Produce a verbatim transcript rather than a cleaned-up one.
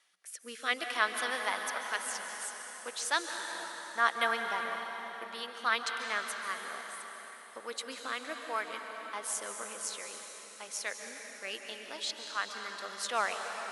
We find accounts of events or customs, which some people, not knowing better, would be inclined to pronounce fabulous, but which we find recorded as sober history by certain great English and continental historians.